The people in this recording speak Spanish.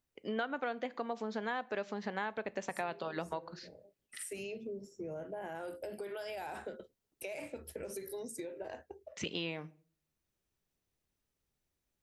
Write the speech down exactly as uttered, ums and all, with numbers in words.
No me preguntes cómo funcionaba, pero funcionaba porque te sacaba todos los mocos. Sí, funciona. Aunque uno diga, ¿qué? Pero sí funciona. Sí.